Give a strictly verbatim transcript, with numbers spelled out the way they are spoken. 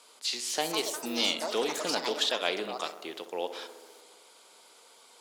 実際にですねどういうふうな読者がいるのかっていうところ